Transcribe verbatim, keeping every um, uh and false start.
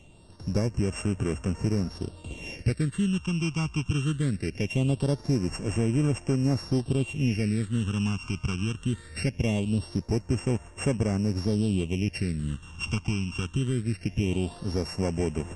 дав pierwszy пресс-конференцию. Потенційний кандидат у президенти Тетяна Караткевич заявила, что насупереч незалежной громадской проверки сапраўднасці подписов, собранных за ее вылучение. С такой инициативой выступил рух «За свободу».